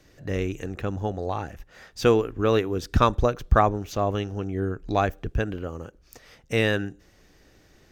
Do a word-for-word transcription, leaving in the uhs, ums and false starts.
day and come home alive. So really it was complex problem solving when your life depended on it. And